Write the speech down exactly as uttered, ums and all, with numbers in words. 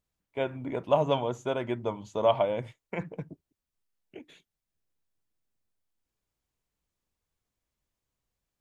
كان كانت لحظة مؤثرة جدا بصراحة يعني.